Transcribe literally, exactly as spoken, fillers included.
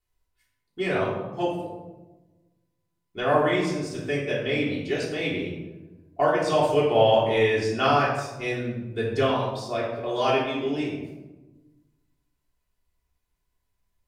you know, hopeful. There are reasons to think that maybe, just maybe, Arkansas football is not in the dumps like a lot of you believe.